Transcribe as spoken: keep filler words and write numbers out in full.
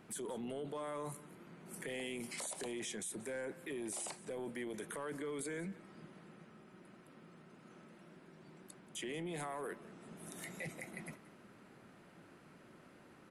to a mobile paying station. So that is that will be where the card goes in. Jamie Howard.